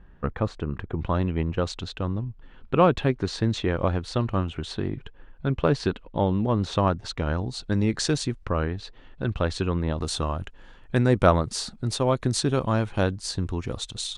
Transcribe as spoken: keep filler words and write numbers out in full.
are accustomed to complain of injustice done them, but I take the censure I have sometimes received and place it on one side the scales, and the excessive praise, and place it on the other side, and they balance, and so I consider I have had simple justice.